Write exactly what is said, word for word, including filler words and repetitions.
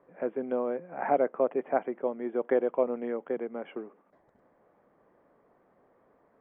از این نوع حرکات تحریک آمیز و غیر قانونی و غیر مشروع.